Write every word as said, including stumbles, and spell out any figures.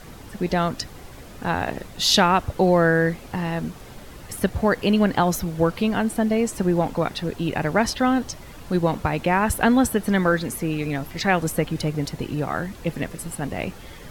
So we don't uh, shop or um, support anyone else working on Sundays. So we won't go out to eat at a restaurant. We won't buy gas unless it's an emergency. You know, if your child is sick, you take them to the E R, if and if it's a Sunday.